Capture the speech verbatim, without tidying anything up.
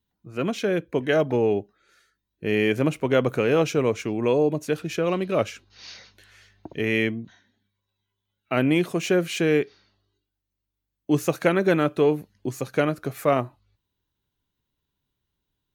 זה מה שפוגע בו, זה מה שפוגע בקריירה שלו, שהוא לא מצליח להישאר על המגרש. אני חושב שהוא שחקן הגנה טוב, הוא שחקן התקפה